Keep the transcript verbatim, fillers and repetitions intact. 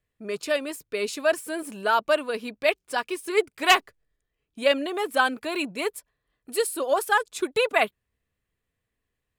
مےٚ چھ أمس پیشور سٕنٛز لاپروٲہی پیٹھ ژکھِ سۭتۍ گرٛکھ ییٚمۍ نہٕ مےٚ زانکٲری دژ ز سہ اوس از چھٹی پیٹھ۔